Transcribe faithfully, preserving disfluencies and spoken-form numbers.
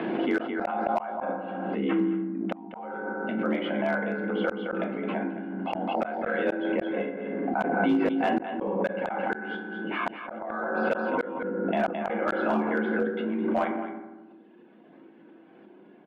here, here has five, the dollar information there is preserved, and we can pull that area to get a decent envelope that captures half of our cellular and our cell. Here's thirteen point